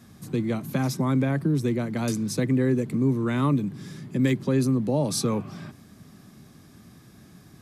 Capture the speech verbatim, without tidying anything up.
They got fast linebackers. They got guys in the secondary that can move around and, and make plays on the ball. So